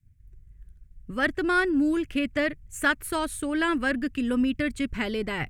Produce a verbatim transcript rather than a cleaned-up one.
वर्तमान मूल खेतर सत्त सौ सोलां वर्ग किलोमीटर च फैले दा ऐ।